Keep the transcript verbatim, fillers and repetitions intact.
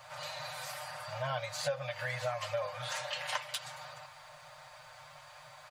Now I need seven degrees on the nose.